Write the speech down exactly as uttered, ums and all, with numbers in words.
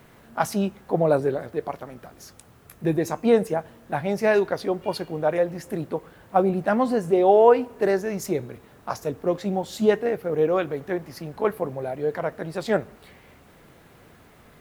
así como las de las departamentales. Desde Sapiencia, la Agencia de Educación Postsecundaria del Distrito, habilitamos desde hoy, tres de diciembre, hasta el próximo siete de febrero del veinte veinticinco el formulario de caracterización.